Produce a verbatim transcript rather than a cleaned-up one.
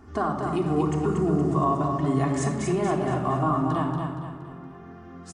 i vårt behov av att bli accepterade av andra.